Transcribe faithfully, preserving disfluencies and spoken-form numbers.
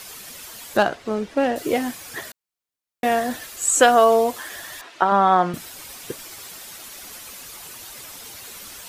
That was it, yeah. Yeah. So, um...